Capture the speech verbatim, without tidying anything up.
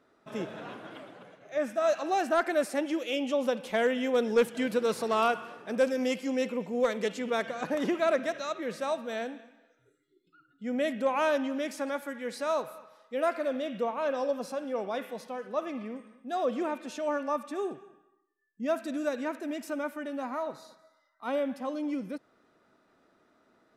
It's not, Allah is not going to send you angels that carry you and lift you to the salat and then they make you make ruku and get you back up. You got to get up yourself, man. You make dua and you make some effort yourself. You're not going to make dua and all of a sudden your wife will start loving you. No, you have to show her love too. You have to do that. You have to make some effort in the house. I am telling you this.